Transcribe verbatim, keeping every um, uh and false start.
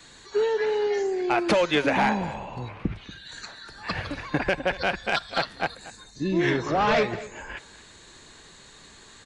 I told you it's a hat. Jesus. Why?